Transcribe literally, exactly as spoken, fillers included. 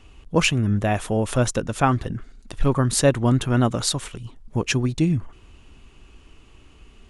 Washing them, therefore, first at the fountain, the pilgrims said one to another softly, "What shall we do?"